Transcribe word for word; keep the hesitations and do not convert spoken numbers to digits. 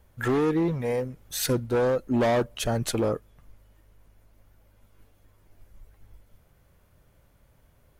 "Dreary name," said the Lord Chancellor.